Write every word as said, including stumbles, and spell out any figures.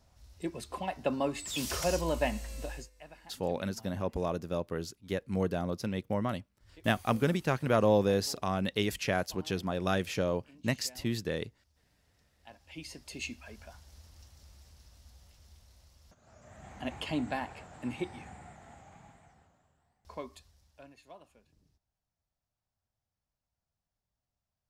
It was quite the most incredible event that has ever happened. And it's going to help a lot of developers get more downloads and make more money. Now, I'm going to be talking about all this on A F Chats, which is my live show, next Tuesday. At a piece of tissue paper. And it came back and hit you. Quote, Ernest Rutherford.